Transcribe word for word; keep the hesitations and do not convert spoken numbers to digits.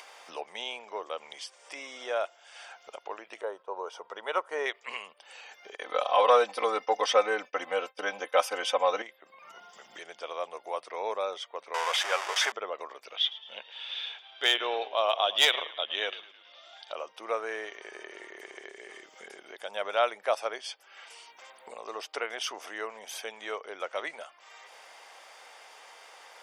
domingo, la amnistía, la política y todo eso. Primero que eh, ahora dentro de poco sale el primer tren de Cáceres a Madrid, viene tardando cuatro horas, cuatro horas y algo, siempre va con retrasos, ¿eh? Pero a, ayer, ayer, a la altura de, eh, de Cañaveral, en Cáceres, uno de los trenes sufrió un incendio en la cabina.